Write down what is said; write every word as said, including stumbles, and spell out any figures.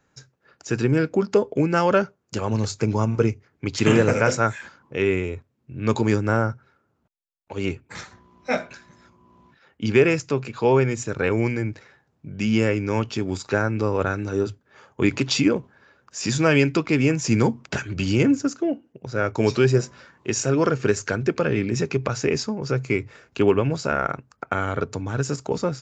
se termina el culto, una hora, ya vámonos, tengo hambre, me quiero ir a la casa, eh, no he comido nada. Oye, y ver esto, que jóvenes se reúnen día y noche buscando, adorando a Dios, oye, qué chido. Si es un aviento, qué bien, si no, también, ¿sabes cómo? O sea, como tú decías, es algo refrescante para la iglesia que pase eso, o sea, que, que volvamos a, a retomar esas cosas.